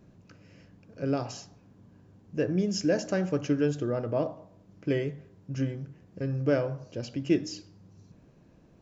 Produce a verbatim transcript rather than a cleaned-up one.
Alas, that means less time for children to run about, play, dream and well just be kids